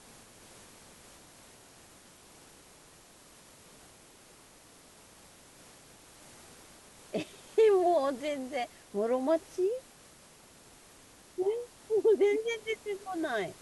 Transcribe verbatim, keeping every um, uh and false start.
もう全然、室町？もう全然出てこない。